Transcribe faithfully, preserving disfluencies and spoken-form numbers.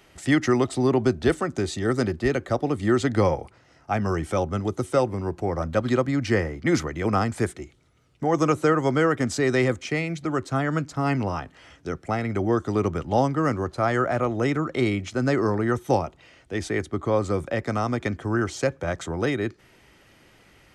Future looks a little bit different this year than it did a couple of years ago. I'm Murray Feldman with the Feldman Report on W W J News Radio nine fifty. More than a third of Americans say they have changed the retirement timeline. They're planning to work a little bit longer and retire at a later age than they earlier thought. They say it's because of economic and career setbacks related